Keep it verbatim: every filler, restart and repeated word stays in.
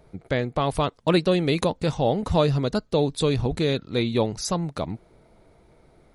病爆發，我哋對美國嘅慷慨係咪得到最好嘅利用深感